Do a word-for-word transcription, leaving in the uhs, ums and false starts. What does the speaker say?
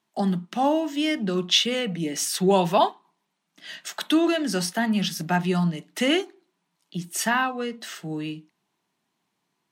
On powie do ciebie słowo, w którym zostaniesz zbawiony ty i cały twój